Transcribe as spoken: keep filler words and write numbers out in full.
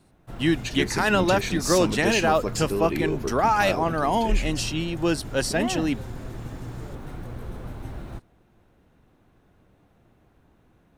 You you kind of left your girl Janet out to fucking dry on her own, and she was essentially. Yeah.